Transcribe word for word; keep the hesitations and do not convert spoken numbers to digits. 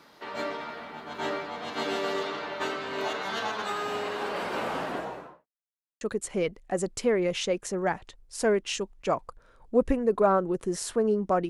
Shook its head as a terrier shakes a rat, so it shook Jock, whipping the ground with his swinging body